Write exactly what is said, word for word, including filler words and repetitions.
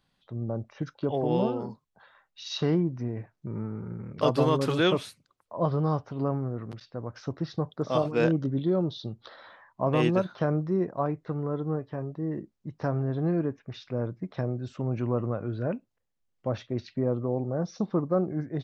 Ben Türk yapımı Oo. şeydi. hmm, Adını adamların hatırlıyor sat musun? adını hatırlamıyorum işte. Bak satış noktası Ah ama be. neydi biliyor musun? Neydi? Adamlar kendi itemlarını, kendi itemlerini üretmişlerdi. Kendi sunucularına özel. Başka hiçbir yerde olmayan sıfırdan ü-